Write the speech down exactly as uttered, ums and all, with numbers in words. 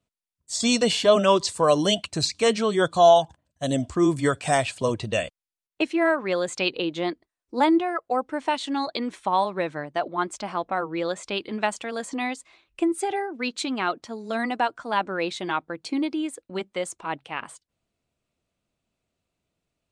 See the show notes for a link to schedule your call and improve your cash flow today. If you're a real estate agent, lender, or professional in Fall River that wants to help our real estate investor listeners, consider reaching out to learn about collaboration opportunities with this podcast.